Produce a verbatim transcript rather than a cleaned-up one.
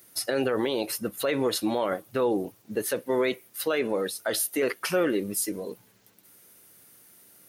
undermix the flavors more, though the separate flavors are still clearly visible.